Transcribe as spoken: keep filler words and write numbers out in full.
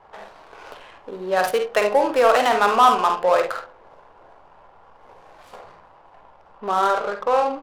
Ja sitten kumpi on enemmän mamman poika? Marko